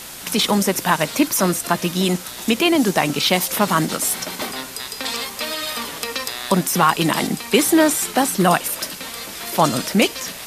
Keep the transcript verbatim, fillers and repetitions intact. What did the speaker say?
sich umsetzbare Tipps und Strategien, mit denen du dein Geschäft verwandelst. Und zwar in ein Business, das läuft. Von und mit